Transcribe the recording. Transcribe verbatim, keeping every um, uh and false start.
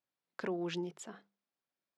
кружница